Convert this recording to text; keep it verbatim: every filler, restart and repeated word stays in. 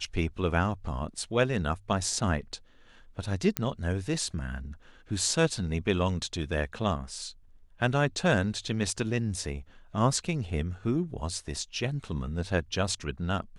people of our parts well enough by sight, but I did not know this man, who certainly belonged to their class, and I turned to Mister Lindsay, asking him who was this gentleman that had just ridden up.